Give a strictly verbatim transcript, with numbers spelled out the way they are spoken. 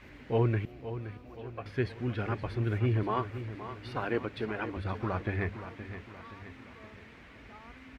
ओ नहीं, ओ नहीं, मुझे बस से स्कूल जाना पसंद नहीं है माँ। सारे बच्चे मेरा मजाक उड़ाते हैं।